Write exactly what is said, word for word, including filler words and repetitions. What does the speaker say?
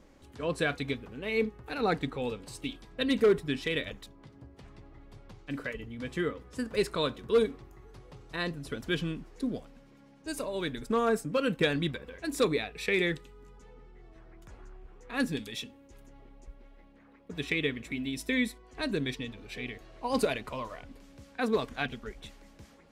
You also have to give them a name, and I like to call them Steve. Then we go to the shader editor and create a new material. Set the base color to blue and the transmission to one. This always looks nice, but it can be better. And so we add a shader and an emission. Put the shader between these twos and the emission into the shader. Also add a color ramp, as well as add the bridge.